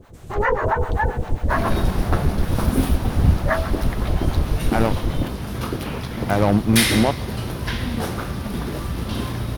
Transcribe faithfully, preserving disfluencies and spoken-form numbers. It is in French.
Alors, alors moi